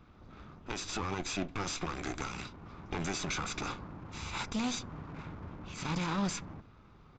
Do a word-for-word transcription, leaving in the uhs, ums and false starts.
Ist zu Alexei Passmann gegangen, dem Wissenschaftler. Wirklich? Wie sah der aus?